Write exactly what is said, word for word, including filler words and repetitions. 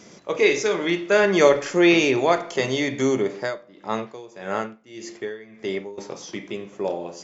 Okay, so return your tray. What can you do to help the uncles and aunties clearing tables or sweeping floors?